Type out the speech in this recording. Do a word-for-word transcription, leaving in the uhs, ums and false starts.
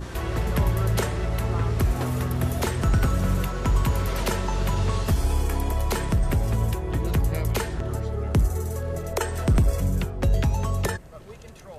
But we control